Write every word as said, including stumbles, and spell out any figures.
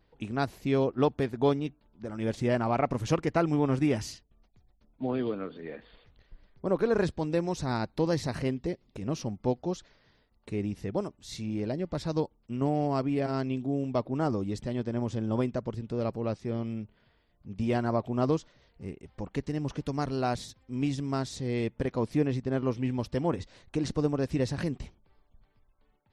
Ignacio López Goñi, de la Universidad de Navarra. Profesor, ¿qué tal? Muy buenos días. Muy buenos días. Bueno, ¿qué le respondemos a toda esa gente, que no son pocos, que dice, bueno, si el año pasado no había ningún vacunado y este año tenemos el noventa por ciento de la población diana vacunados, eh, ¿por qué tenemos que tomar las mismas eh, precauciones y tener los mismos temores? ¿Qué les podemos decir a esa gente?